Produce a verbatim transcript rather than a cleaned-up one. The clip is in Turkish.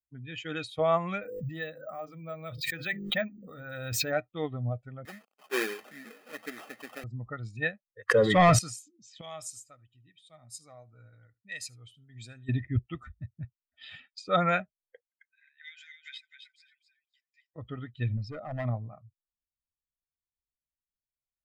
diye şöyle soğanlı diye ağzımdan laf çıkacakken e, seyahatte olduğumu hatırladım. Yakarız mokarız diye. E, soğansız, soğansız tabii ki deyip soğansız aldık. Neyse dostum bir güzel yedik yuttuk. Sonra oturduk yerimize. Aman Allah'ım.